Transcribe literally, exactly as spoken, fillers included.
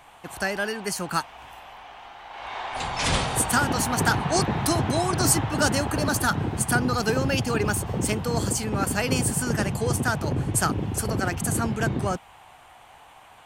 答えられるでしょうか。スタートしました。おっとゴールドシップが出遅れました。スタンドがどよめいております。先頭を走るのはサイレンス鈴鹿で好スタート。さあ外から北サンブラックは